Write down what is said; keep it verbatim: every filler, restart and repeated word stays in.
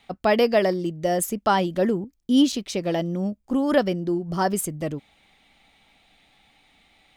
ಪಡೆಗಳಲ್ಲಿದ್ದ ಸಿಪಾಯಿಗಳು ಈ ಶಿಕ್ಷೆಗಳನ್ನು ಕ್ರೂರವೆಂದು ಭಾವಿಸಿದ್ದರು.